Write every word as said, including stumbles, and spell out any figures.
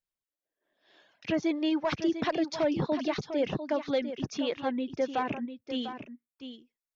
Rydyn ni wedi paratoi holiadur gyflym i ti rannu dy farn di.